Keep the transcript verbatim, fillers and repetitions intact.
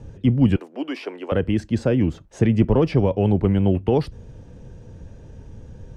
и будет в будущем Европейский Союз. Среди прочего, он упомянул то, что